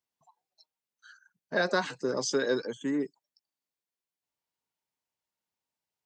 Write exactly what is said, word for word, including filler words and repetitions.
هي تحت أصل ال- في